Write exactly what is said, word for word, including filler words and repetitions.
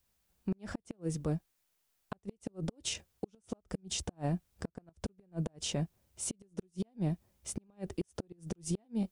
«Мне хотелось бы», — ответила дочь, уже сладко мечтая, как она в трубе на даче, сидя с друзьями, снимает истории с друзьями